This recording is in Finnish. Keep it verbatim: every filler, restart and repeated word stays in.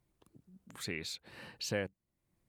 siis se,